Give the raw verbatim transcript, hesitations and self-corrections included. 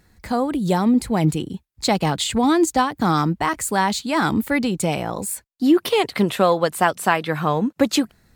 Code yum twenty. Check out schwans.com backslash yum for details. You can't control what's outside your home, but you